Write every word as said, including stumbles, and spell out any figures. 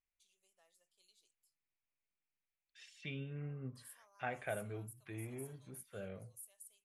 de verdade daquele jeito. Sim. De falar Ai, cara, meu assim, músicas, você Deus do ouve, céu. você aceita